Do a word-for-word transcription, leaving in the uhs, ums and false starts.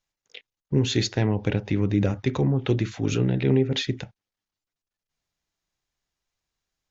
Un sistema operativo didattico molto diffuso nelle università.